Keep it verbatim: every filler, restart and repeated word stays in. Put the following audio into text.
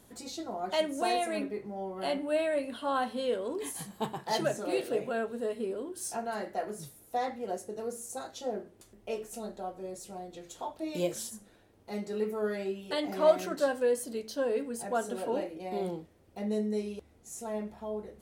competition, or I should and say wearing, a bit more... Um, and wearing high heels. She went beautifully well with her heels. I know, that was fabulous, but there was such a excellent diverse range of topics. Yes. And delivery. And, and cultural diversity too was absolutely, wonderful. Yeah. Mm. And then the slam pole